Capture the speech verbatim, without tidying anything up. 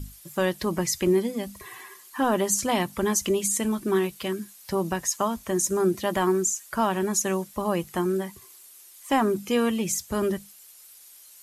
för tobaksspinneriet hördes släpornas gnissel mot marken, tobaksfatens muntra dans, kararnas rop och hojtande. Femtio lispund